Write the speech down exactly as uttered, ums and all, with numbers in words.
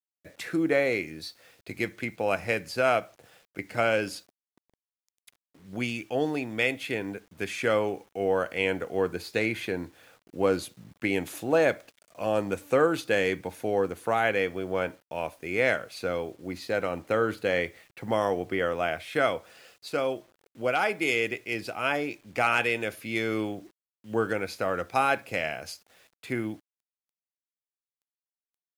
two days to give people a heads up because we only mentioned the show or and or the station was being flipped on the Thursday before the Friday we went off the air. So we said on Thursday, tomorrow will be our last show. So what I did is I got in a few, we're going to start a podcast to